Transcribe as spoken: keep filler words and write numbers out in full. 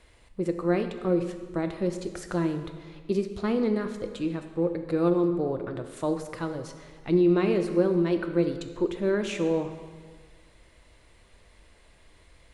With a great oath, Bradhurst exclaimed, "It is plain enough that you have brought a girl on board under false colours, and you may as well make ready to put her ashore."